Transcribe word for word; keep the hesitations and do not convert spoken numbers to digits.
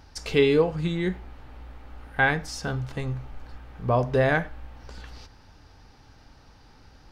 scale here, right? Something about there.